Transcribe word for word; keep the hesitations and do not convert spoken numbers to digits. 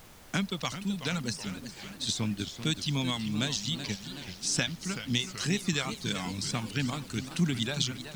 un peu partout dans la Bastide. Ce sont de petits moments magiques, simples, mais très fédérateurs. On sent vraiment que tout le village